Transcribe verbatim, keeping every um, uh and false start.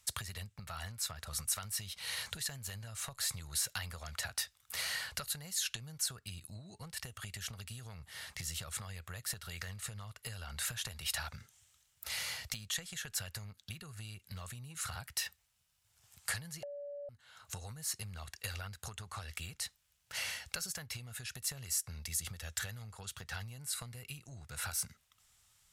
Präsidentenwahlen zweitausendzwanzig durch seinen Sender Fox News eingeräumt hat. Doch zunächst Stimmen zur E U und der britischen Regierung, die sich auf neue Brexit-Regeln für Nordirland verständigt haben. Die tschechische Zeitung Lidové Noviny fragt: Können Sie erklären, worum es im Nordirland-Protokoll geht? Das ist ein Thema für Spezialisten, die sich mit der Trennung Großbritanniens von der E U befassen.